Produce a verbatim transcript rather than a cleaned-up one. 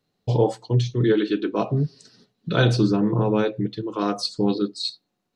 auf kontinuierliche Debatten und eine Zusammenarbeit mit dem Ratsvorsitz.